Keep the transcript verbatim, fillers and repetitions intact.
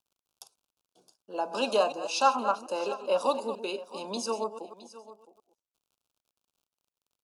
La brigade Charles Martel est regroupée et mise au repos.